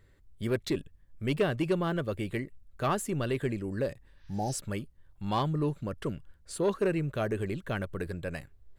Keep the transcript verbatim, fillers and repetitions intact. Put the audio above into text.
இவற்றில் மிக அதிகமான வகைகள் காசி மலைகளிலுள்ள மாஸ்மை, மாம்லூஹ் மற்றும் சோஹ்ரரிம் காடுகளில் காணப்படுகின்றன.